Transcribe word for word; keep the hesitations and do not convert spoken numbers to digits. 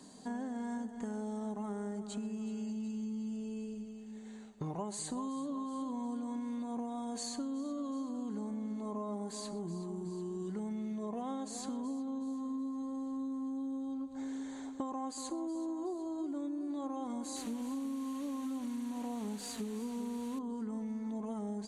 رسول رسول رسول رسول رسول رسول رسول رسول